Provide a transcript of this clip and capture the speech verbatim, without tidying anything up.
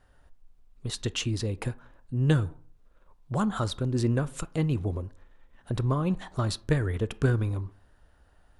Mister Cheesacre, no. One husband is enough for any woman, and mine lies buried at Birmingham.